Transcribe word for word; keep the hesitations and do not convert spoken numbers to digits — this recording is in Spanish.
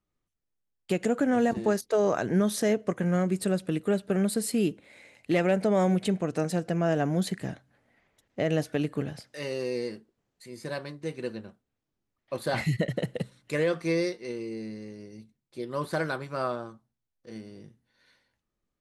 que creo que no le han Ujú. puesto, no sé, porque no han visto las películas, pero no sé si le habrán tomado mucha importancia al tema de la música en las películas. Eh, sinceramente creo que no. O sea, creo que, eh, que no usaron la misma, eh,